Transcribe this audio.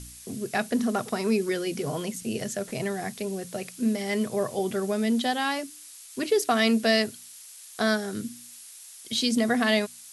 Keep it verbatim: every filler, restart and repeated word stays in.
up until that point, we really do only see Ahsoka interacting with, like, men or older women Jedi, which is fine, but um, she's never had